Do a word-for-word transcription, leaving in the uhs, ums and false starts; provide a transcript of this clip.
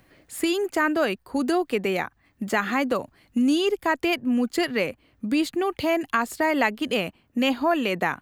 ᱥᱤᱧ ᱪᱟᱸᱫᱳᱭ ᱠᱷᱩᱫᱟᱹᱣ ᱠᱮᱫᱮᱭᱟ, ᱡᱟᱦᱟᱸᱭ ᱫᱚ ᱧᱤᱨ ᱠᱟᱛᱮᱫ ᱢᱩᱪᱟᱹᱫ ᱨᱮ ᱵᱤᱥᱱᱩ ᱴᱷᱮᱱ ᱟᱥᱨᱟᱭ ᱞᱟᱹᱜᱤᱫ ᱮ ᱱᱮᱦᱚᱨ ᱞᱮᱫᱟ ᱾